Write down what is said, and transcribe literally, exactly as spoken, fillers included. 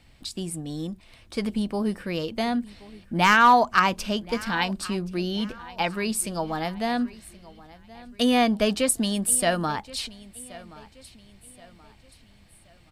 these mean to the people who create them. Now I take the time to read every single one of them, and they just mean so much.